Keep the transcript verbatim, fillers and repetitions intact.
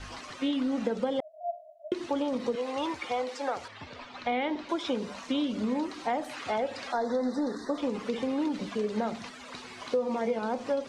P U double L, pulling, pulling means khenchna. And pushing, P U S H I N G, pushing, pushing means धकेलना. तो हमारे हाथ